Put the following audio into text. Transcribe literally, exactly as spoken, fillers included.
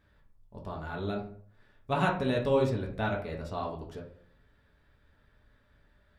Otan L. Vähättelee toisille tärkeitä saavutuksia.